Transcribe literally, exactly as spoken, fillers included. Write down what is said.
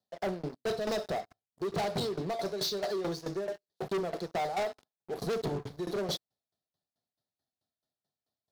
أن تتمتع بتعديل مقدر الشرائية وازدياد قيمة القطاع العام وخذته بديترونش